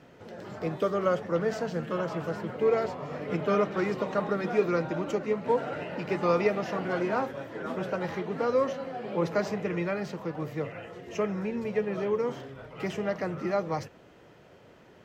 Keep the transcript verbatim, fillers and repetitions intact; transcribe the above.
En todas las promesas, en todas las infraestructuras, en todos los proyectos que han prometido durante mucho tiempo y que todavía no son realidad, no están ejecutados o están sin terminar en su ejecución. Son mil millones de euros, que es una cantidad bastante.